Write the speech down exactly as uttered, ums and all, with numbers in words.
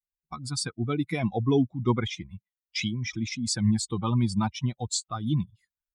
Pak zase u velikém oblouku do Bršiny, čímž liší se město velmi značně od sta jiných.